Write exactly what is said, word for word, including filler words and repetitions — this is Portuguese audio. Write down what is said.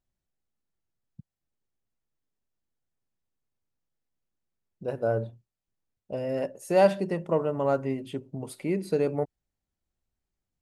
Verdade. É, você acha que tem problema lá de tipo mosquito? Seria bom.